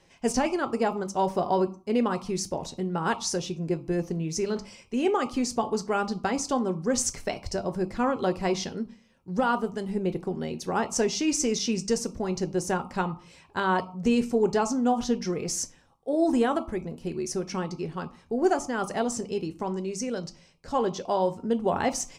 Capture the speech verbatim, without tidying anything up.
has taken up the government's offer of an M I Q spot in March so she can give birth in New Zealand. The M I Q spot was granted based on the risk factor of her current location rather than her medical needs, right? So she says she's disappointed this outcome, uh, therefore does not address all the other pregnant Kiwis who are trying to get home. Well, with us now is Alison Eddy from the New Zealand College of Midwives.